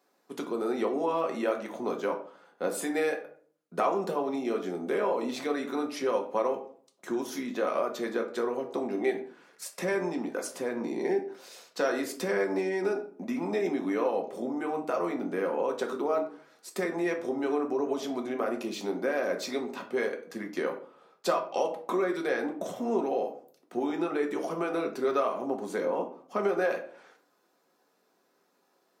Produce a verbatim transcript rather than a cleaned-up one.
부터 꺼내는 영화 이야기 코너죠. 시네 다운타운이 이어지는데요. 이 시간을 이끄는 주역 바로 교수이자 제작자로 활동 중인 스탠리입니다. 스탠리. 자, 이 스탠리는 닉네임이고요. 본명은 따로 있는데요. 자, 그동안 스탠리의 본명을 물어보신 분들이 많이 계시는데 지금 답해 드릴게요. 자, 업그레이드된 콩으로 보이는 라디오 화면을 들여다 한번 보세요. 화면에